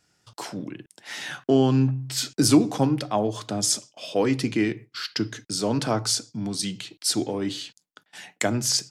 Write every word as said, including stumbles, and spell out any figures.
Cool. Und so kommt auch das heutige Stück Sonntagsmusik zu euch. Ganz